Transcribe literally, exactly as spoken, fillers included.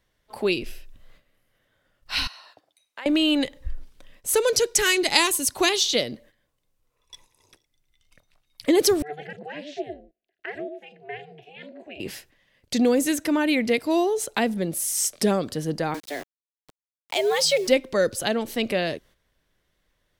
Queef. I mean, someone took time to ask this question. And it's a really good question. I don't think men can queef. Do noises come out of your dick holes? I've been stumped as a doctor. Unless your dick burps, I don't think a